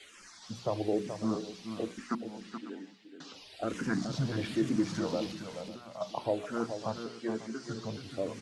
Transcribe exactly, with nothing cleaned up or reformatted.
İstanbul'da olduğunu artık hani işleti geçiyorlar. Halka artık yönetimi söz konusu sağlanıyor.